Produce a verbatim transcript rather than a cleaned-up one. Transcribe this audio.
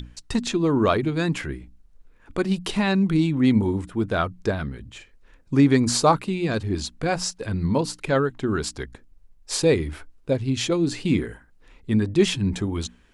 titular right of entry, but he can be removed without damage, leaving Saki at his best and most characteristic, save that he shows here, in addition to his